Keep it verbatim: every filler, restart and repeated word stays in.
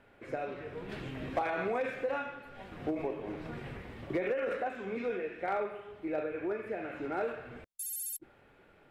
Para muestra, un botón. Guerrero está sumido en el caos y la vergüenza nacional